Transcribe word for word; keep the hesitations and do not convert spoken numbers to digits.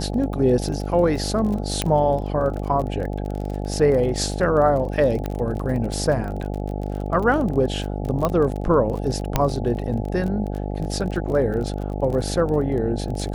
its nucleus is always some small, hard object, say a sterile egg or a grain of sand, around which the mother of pearl is deposited in thin, concentric layers over several years in succession.